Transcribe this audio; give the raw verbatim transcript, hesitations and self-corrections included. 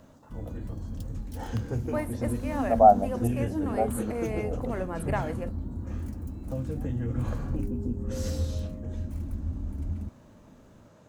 Pues es que, a ver, digamos que eso no es eh, como lo más grave, ¿cierto? No se te lloró.